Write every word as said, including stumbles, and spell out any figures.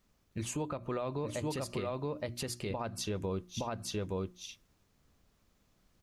Il suo capoluogo è České Budějovice.